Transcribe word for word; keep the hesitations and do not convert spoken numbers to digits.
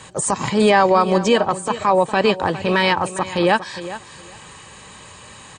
الصحية ومدير الصحة وفريق الحماية الصحية.